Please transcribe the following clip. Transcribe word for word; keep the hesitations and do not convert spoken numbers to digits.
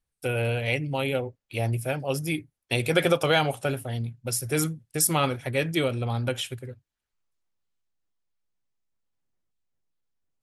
آه، عين ميه يعني، فاهم قصدي؟ يعني كده كده طبيعة مختلفة يعني، بس تس... تسمع عن الحاجات دي ولا ما عندكش فكرة؟